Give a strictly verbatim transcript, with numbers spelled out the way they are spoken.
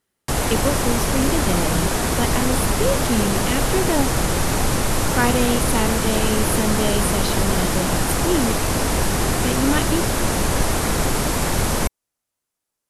April Fool's for you today, but I was thinking after the Friday, Saturday, Sunday session that I did last week, that you might be